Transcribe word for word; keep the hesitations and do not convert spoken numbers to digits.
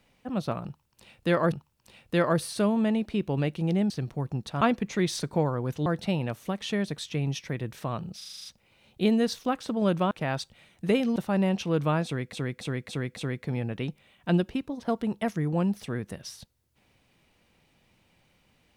Amazon. There are there are so many people making an important time. I'm Patrice Sikora with Lartain of FlexShares Exchange Traded Funds. In this flexible advocast, they lead the financial advisory community and the people helping everyone through this.